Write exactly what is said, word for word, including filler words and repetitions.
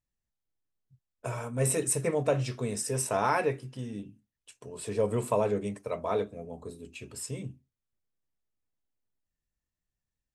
Ah, mas você tem vontade de conhecer essa área? Que, que, tipo, você já ouviu falar de alguém que trabalha com alguma coisa do tipo assim?